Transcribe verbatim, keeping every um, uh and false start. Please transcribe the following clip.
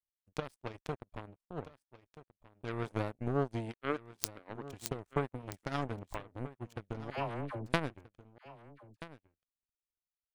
dust they took upon the floor. There was that moldy earth smell which is so frequently found in apartments which have been long and tenanted.